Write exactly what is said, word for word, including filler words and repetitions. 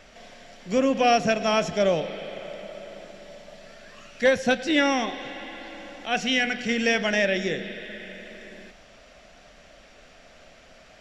गुरु पास अरदास करो कि सच्चियां असीं अनखीले बने रहिए।